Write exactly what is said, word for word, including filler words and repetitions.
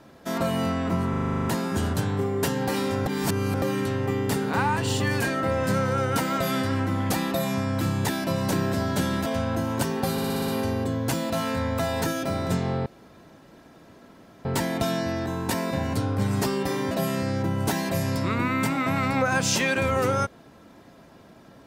I should've run.